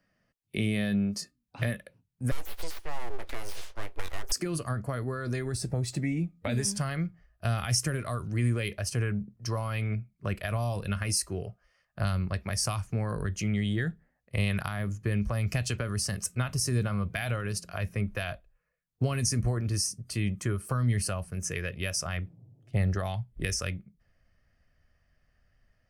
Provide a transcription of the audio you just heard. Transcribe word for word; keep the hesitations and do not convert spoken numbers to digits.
And, and that's just because like my art skills aren't quite where they were supposed to be by mm-hmm. this time. Uh, I started art really late. I started drawing like at all in high school, um, like my sophomore or junior year. And I've been playing catch up ever since. Not to say that I'm a bad artist. I think that one, it's important to to to affirm yourself and say that, yes, I can draw. Yes, I